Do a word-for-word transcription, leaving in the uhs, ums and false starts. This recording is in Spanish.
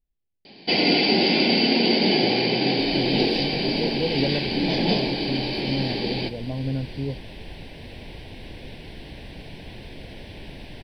Igual más o menos antiguo.